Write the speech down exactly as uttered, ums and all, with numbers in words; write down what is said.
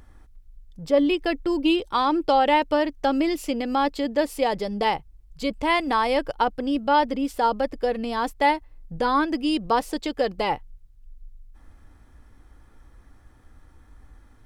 जल्लीकट्टू गी आमतौरै पर तमिल सिनेमा च दस्सेआ जंदा ऐ जित्थै नायक अपनी ब्हादरी साबत करने आस्तै दांद गी बस्स च करदा ऐ।